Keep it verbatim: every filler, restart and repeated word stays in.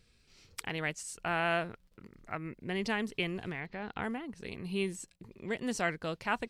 And he writes uh, um, many times in America, Our Magazine. He's written this article, Catholic